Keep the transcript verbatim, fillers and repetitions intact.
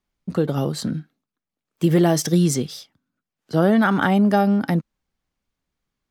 Dunkel draußen. Die Villa ist riesig. Säulen am Eingang, ein